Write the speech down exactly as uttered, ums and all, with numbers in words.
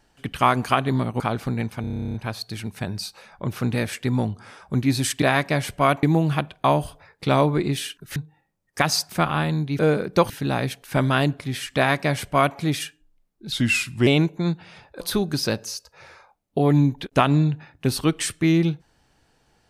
getragen, gerade im Europapokal von den fantastischen Fans und von der Stimmung. Und diese stärker Sportstimmung hat auch, glaube ich, Gastvereine, die äh, doch vielleicht vermeintlich stärker sportlich sich wähnten, äh, zugesetzt. Und dann das Rückspiel